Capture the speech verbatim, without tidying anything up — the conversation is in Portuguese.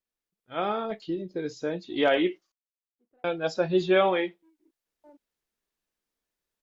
Ah, que interessante. E aí, é nessa região, hein?